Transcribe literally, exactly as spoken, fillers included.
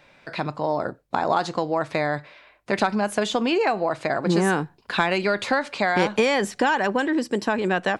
or chemical or biological warfare. They're talking about social media warfare, which yeah. is kind of your turf, Kara. It is. God, I wonder who's been talking about that